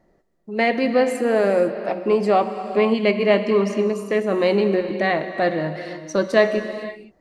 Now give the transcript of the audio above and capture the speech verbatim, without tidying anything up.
मैं भी बस अ, अपनी जॉब में ही लगी रहती हूँ, उसी में से समय नहीं मिलता है, पर सोचा कि